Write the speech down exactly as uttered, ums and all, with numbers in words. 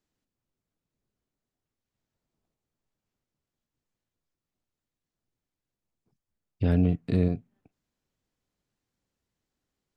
Yani e,